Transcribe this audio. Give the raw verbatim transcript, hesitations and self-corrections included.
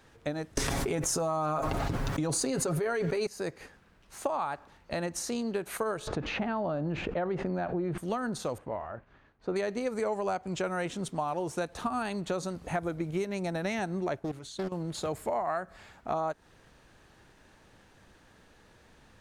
And it, it's, uh, you'll see it's a very basic thought, and it seemed at first to challenge everything that we've learned so far. So the idea of the overlapping generations model is that time doesn't have a beginning and an end like we've assumed so far. Uh,